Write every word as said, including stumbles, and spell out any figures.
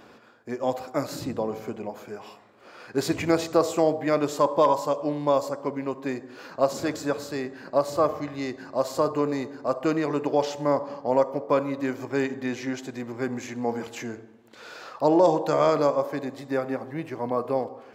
et entre ainsi dans le feu de l'enfer. Et c'est une incitation bien de sa part à sa umma, à sa communauté, à s'exercer, à s'affilier, à s'adonner, à tenir le droit chemin en la compagnie des vrais, des justes et des vrais musulmans vertueux. Allah Ta'ala a fait des dix dernières nuits du Ramadan